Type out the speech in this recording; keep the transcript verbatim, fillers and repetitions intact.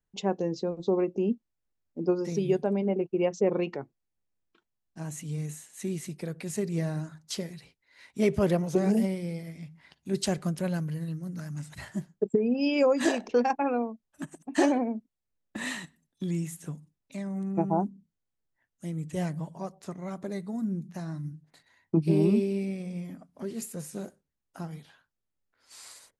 mucha atención sobre ti. Entonces, sí, yo Sí, también elegiría ser rica. así es. Sí, sí, creo que sería chévere. Y ahí podríamos ah, Sí, eh, luchar contra el hambre en el mundo, además. sí, oye, claro. Listo. Ajá. Em, ven y te hago otra pregunta. Ujú. Eh, oye, estás, a a ver.